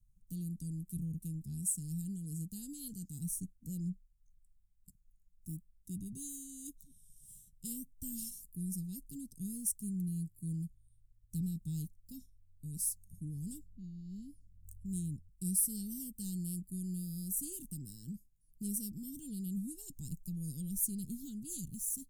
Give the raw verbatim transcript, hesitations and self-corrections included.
juttelin ton kirurgin kanssa ja hän oli sitä mieltä taas sitten, että kun se vaikka nyt oiskin niin kun tämä paikka olisi huono, mm. niin jos sitä lähdetään niin kun siirtämään, niin se mahdollinen hyvä paikka voi olla siinä ihan vieressä.